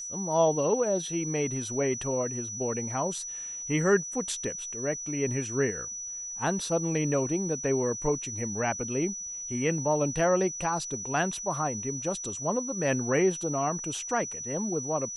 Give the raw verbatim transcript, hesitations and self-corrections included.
although as he made his way toward his boarding-house, he heard footsteps directly in his rear, and suddenly noting that they were approaching him rapidly, he involuntarily cast a glance behind him just as one of the men raised an arm to strike at him with what